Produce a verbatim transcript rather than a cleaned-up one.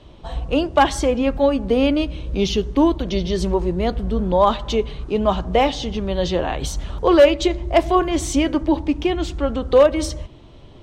em parceria com o I D E N, Instituto de Desenvolvimento do Norte e Nordeste de Minas Gerais. O leite é fornecido por pequenos produtores